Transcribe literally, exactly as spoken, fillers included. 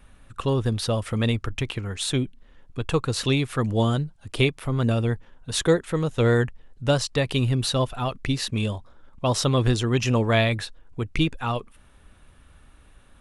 to clothe himself from any particular suit, but took a sleeve from one, a cape from another, a skirt from a third, thus decking himself out piecemeal, while some of his original rags would peep out